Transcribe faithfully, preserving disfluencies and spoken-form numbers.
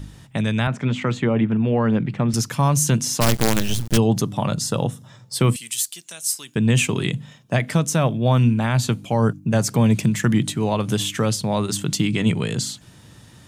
And then that's going to stress you out even more, and it becomes this constant cycle, and it just builds upon itself. So if you just get that sleep initially, that cuts out one massive part that's going to contribute to a lot of this stress and a lot of this fatigue anyways.